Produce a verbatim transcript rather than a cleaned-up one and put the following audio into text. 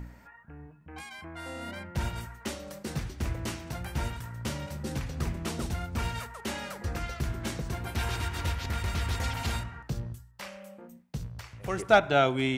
For start, uh, we